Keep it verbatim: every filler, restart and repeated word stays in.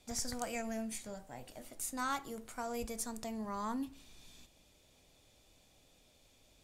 This is what your loom should look like. If it's not, you probably did something wrong.